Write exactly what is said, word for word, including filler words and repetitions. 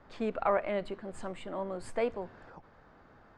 keep our energy consumption almost stable.